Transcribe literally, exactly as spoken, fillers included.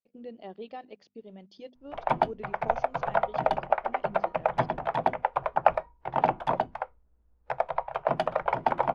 ansteckenden Erregern experimentiert wird, wurde die Forschungseinrichtung auf einer Insel errichtet.